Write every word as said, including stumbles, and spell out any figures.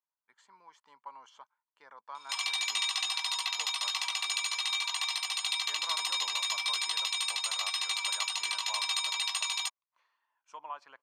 Esimerkiksi muistiinpanoissa kerrotaan näistä hyvin yksityiskohtaisista suunnitelmista. Kenraali Jodl antoi tiedot operaatioista ja niiden valmisteluista. Suomalaisille